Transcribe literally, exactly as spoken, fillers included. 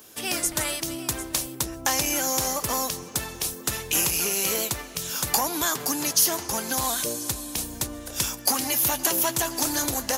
Kiss, baby. Ayo, oh, eh, koma kunichokonoa, kunifata fata kuna muda